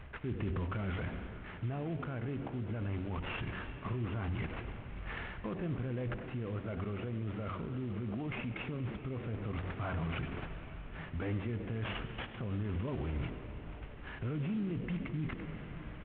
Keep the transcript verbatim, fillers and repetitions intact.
Chwyty pokaże. Nauka ryku dla najmłodszych. Różaniec. Potem prelekcję o zagrożeniu Zachodu wygłosi ksiądz profesor Swarożyc. Będzie też czczony Wołyń. Rodzinny piknik